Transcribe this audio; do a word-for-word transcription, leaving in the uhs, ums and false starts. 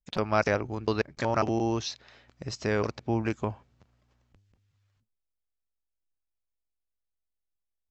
tomar algún de un bus, este transporte público.